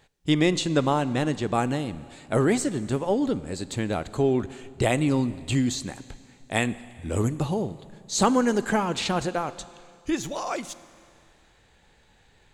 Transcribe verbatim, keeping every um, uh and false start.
He mentioned the mine manager by name, a resident of Oldham, as it turned out, called Daniel Dewsnap. And lo and behold, someone in the crowd shouted out, "His wife!"